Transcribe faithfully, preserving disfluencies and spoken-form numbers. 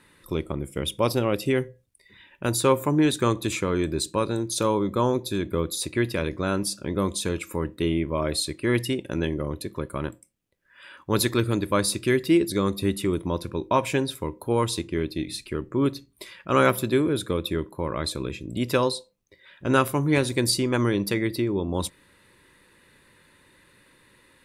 click on the first button right here. And so from here, it's going to show you this button. So we're going to go to security at a glance. I'm going to search for device security and then going to click on it. Once you click on device security, it's going to hit you with multiple options for core, security, secure boot. And all you have to do is go to your core isolation details. And now from here, as you can see, memory integrity will most